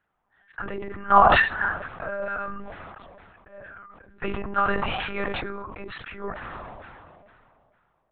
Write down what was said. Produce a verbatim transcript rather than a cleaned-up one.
and they did not um, they did not adhere to its pure